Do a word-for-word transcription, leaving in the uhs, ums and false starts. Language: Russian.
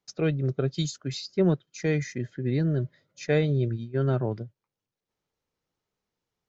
построить демократическую систему, отвечающую суверенным чаяниям ее народа.